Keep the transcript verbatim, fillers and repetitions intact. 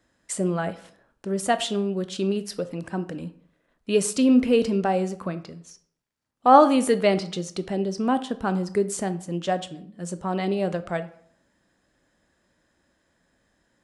in life, the reception which he meets with in company, the esteem paid him by his acquaintance. All these advantages depend as much upon his good sense and judgment as upon any other part.